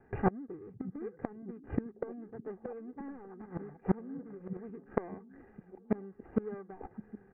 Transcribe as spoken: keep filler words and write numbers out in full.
can be, can be two things at the same time. Can be grateful and feel that